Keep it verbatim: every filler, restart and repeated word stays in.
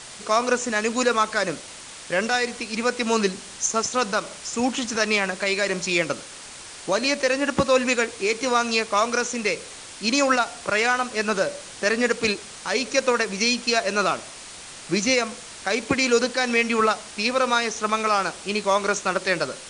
കോൺഗ്രസിന് അനുകൂലമാക്കാനും രണ്ടായിരത്തി ഇരുപത്തി മൂന്നിൽ സശ്രദ്ധം സൂക്ഷിച്ചു തന്നെയാണ് കൈകാര്യം ചെയ്യേണ്ടത്. വലിയ തെരഞ്ഞെടുപ്പ് തോൽവികൾ ഏറ്റുവാങ്ങിയ കോൺഗ്രസിൻ്റെ ഇനിയുള്ള പ്രയാണം എന്നത് തെരഞ്ഞെടുപ്പിൽ ഐക്യത്തോടെ വിജയിക്കുക എന്നതാണ്. വിജയം കൈപ്പിടിയിൽ ഒതുക്കാൻ വേണ്ടിയുള്ള തീവ്രമായ ശ്രമങ്ങളാണ് ഇനി കോൺഗ്രസ് നടത്തേണ്ടത്.